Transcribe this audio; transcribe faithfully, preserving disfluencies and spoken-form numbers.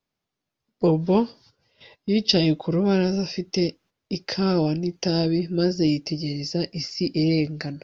Bobo yicaye ku rubaraza afite ikawa nitabi maze yitegereza isi irengana